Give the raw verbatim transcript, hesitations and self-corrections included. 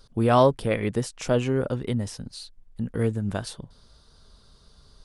We all carry this treasure of innocence in earthen vessels.